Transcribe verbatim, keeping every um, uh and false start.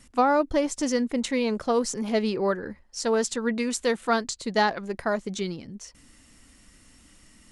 Varro placed his infantry in close and heavy order, so as to reduce their front to that of the Carthaginians.